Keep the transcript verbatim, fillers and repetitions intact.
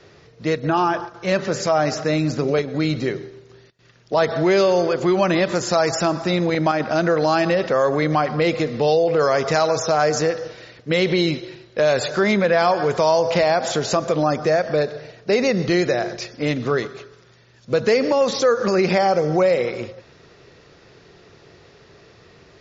did not emphasize things the way we do. Like we'll, if we want to emphasize something, we might underline it, or we might make it bold or italicize it. Maybe uh, scream it out with all caps or something like that. But they didn't do that in Greek. But they most certainly had a way